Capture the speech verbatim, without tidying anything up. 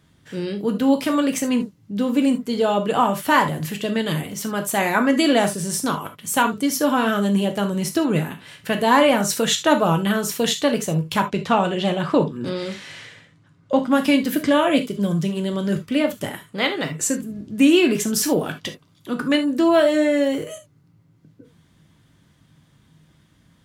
Mm. Och då kan man liksom inte, då vill inte jag bli avfärdad, förstår jag menar? Som att säga, ja men det löser sig snart. Samtidigt så har han en helt annan historia. För att det här är hans första barn, hans första liksom kapitalrelation. Mm. Och man kan ju inte förklara riktigt någonting innan man upplevt det. Nej, nej, nej. Så det är ju liksom svårt. Och, men då... Eh,